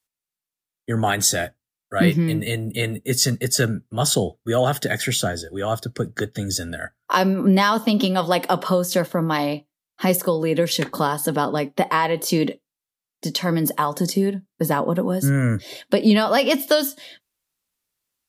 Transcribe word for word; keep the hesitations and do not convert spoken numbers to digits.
your mindset, right? Mm-hmm. And, and, and it's an, it's a muscle. We all have to exercise it. We all have to put good things in there. I'm now thinking of like a poster from my high school leadership class about like the attitude determines altitude. Is that what it was? Mm. But you know, like it's those,